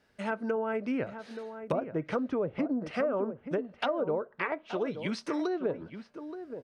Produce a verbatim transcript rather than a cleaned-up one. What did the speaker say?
I have no idea. I have no idea. But they come to a hidden town that Eleanor actually used to live in.